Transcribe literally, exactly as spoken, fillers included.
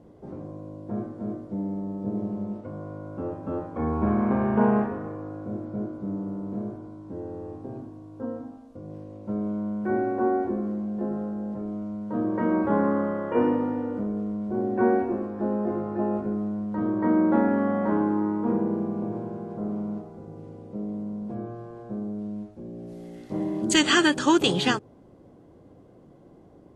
在他的头顶上